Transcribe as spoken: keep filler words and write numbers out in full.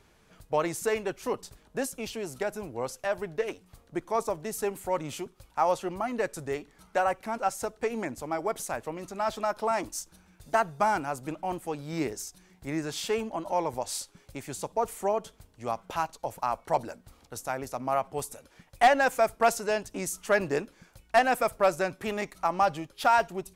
But he's saying the truth. This issue is getting worse every day. Because of this same fraud issue, I was reminded today that I can't accept payments on my website from international clients. That ban has been on for years. It is a shame on all of us. If you support fraud, you are part of our problem, the stylist Amara posted. N F F president is trending. N F F President Pinnick Amaju charged with